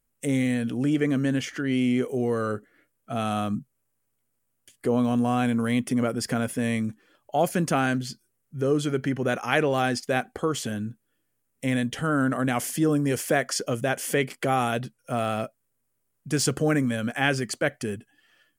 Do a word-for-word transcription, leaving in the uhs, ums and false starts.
and leaving a ministry or um, going online and ranting about this kind of thing, oftentimes those are the people that idolized that person and in turn are now feeling the effects of that fake God uh, disappointing them as expected.